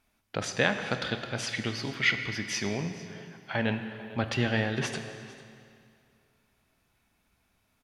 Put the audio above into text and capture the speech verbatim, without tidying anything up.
Das Werk vertritt als philosophische Position einen materialistischen